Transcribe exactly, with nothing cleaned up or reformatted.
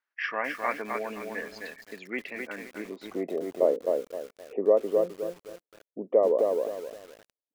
Shrine of the Morning Mist is written and illustrated by Hirata Udawa.